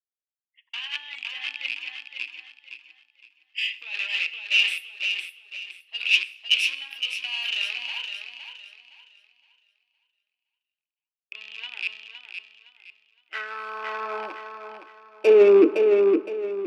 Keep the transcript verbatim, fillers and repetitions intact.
Ah, ya entendí. Vale, vale. Es, es, ok, ¿es una fruta redonda? No, no. Ah, eh, eh, eh.